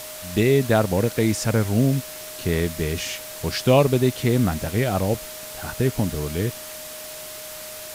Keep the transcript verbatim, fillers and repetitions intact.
به دربار قیصر روم که بهش هشدار بده که منطقه عرب تحت کنترل